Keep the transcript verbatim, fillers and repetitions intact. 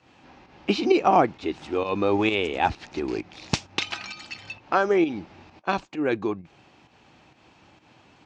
Isn't it odd to throw 'em away afterwards? I mean, after a good